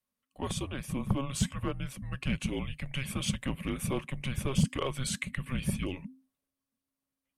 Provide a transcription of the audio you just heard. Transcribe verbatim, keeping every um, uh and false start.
Gwasanaethodd fel ysgrifennydd mygedol i Gymdeithas y Gyfraith a'r Gymdeithas Addysg Gyfreithiol.